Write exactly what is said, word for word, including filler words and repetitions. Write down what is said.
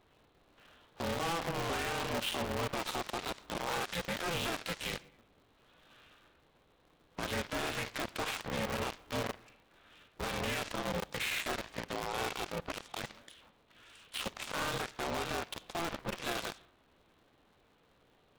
اللهم يا مصور خطأ الطوال بأرزتك، ولذلك تحمي من الضر من يدعو بالشر دعاءه بالخير. سبحانك ولا تقال بالله،